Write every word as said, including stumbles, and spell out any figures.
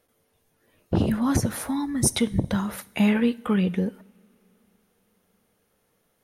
He was a former student of Eric Riedel.